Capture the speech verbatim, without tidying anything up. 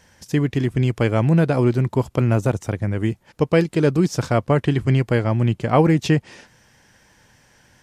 سوي ټلیفوني پیغامونه د اوریدونکو خپل نظر څرګندوي. په پیل کې له دوی څخه په ټلیفوني پیغامونو کې اوري چې